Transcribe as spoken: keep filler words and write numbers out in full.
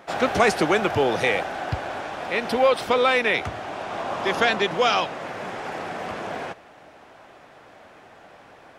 Good place to win the ball here. In towards Fellaini. Defended well.